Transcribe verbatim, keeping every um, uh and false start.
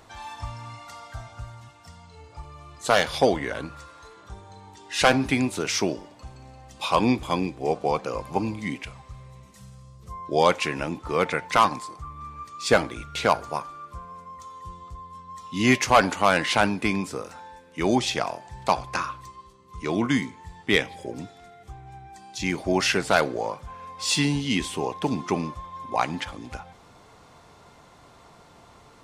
在后园，山丁子树蓬蓬勃勃地蓊郁着，我只能隔着帐子向里眺望。一串串山丁子由小到大，由绿变红，几乎是在我心意所动中完成的。